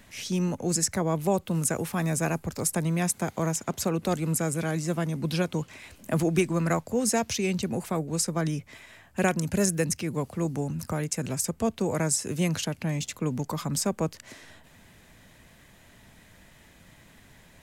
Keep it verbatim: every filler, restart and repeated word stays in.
H I M uzyskała wotum zaufania za raport o stanie miasta oraz absolutorium za zrealizowanie budżetu w ubiegłym roku. Za przyjęciem uchwał głosowali radni prezydenckiego klubu Koalicja dla Sopotu oraz większa część klubu Kocham Sopot.